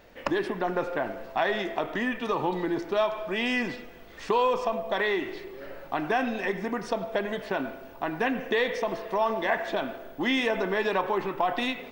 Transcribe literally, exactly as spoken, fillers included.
They should understand. I appeal to the Home Minister, please show some courage and then exhibit some conviction and then take some strong action. We as the major opposition party